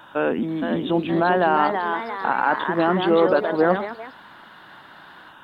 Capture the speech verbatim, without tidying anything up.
euh, ils, ils ont du mal à, à, à trouver un job, à trouver un...